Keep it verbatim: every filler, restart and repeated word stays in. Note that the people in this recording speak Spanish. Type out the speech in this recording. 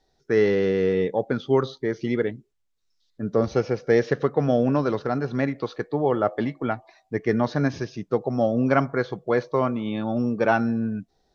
este, open source, que es libre. Entonces, este, ese fue como uno de los grandes méritos que tuvo la película, de que no se necesitó como un gran presupuesto ni un gran